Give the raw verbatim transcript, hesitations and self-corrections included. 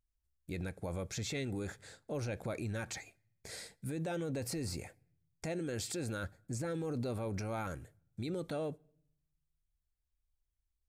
Jednak ława przysięgłych orzekła inaczej. Wydano decyzję. Ten mężczyzna zamordował Joanne. Mimo to